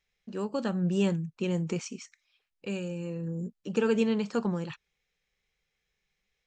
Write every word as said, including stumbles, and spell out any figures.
y Boco también tienen tesis. Eh, y creo que tienen esto como de las